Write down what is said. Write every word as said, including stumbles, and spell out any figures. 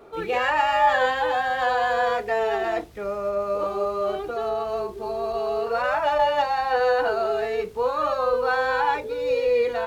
পোয়া পোয়া গিলা